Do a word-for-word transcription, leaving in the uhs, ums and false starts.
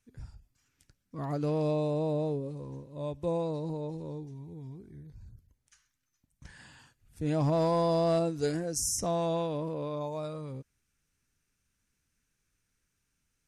وعلى آبائه في هذه الساعة